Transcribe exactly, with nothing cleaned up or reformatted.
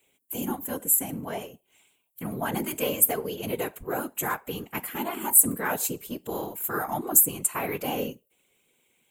they don't feel the same way. And one of the days that we ended up rope dropping, I kind of had some grouchy people for almost the entire day.